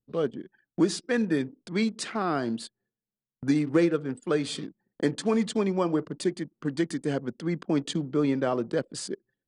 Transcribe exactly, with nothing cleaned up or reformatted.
budget. We're spending three times the rate of inflation. In twenty twenty-one, we're predicted, predicted to have a three point two billion dollars deficit.